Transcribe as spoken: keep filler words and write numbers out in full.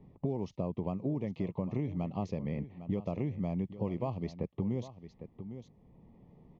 puolustautuvan uuden kirkon ryhmän asemeen, jota ryhmää nyt oli vahvistettu myös